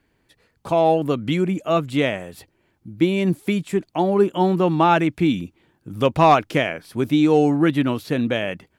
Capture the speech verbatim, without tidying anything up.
called The Beauty of Jazz, being featured only on the Mighty P, the podcast with the original Sinbad.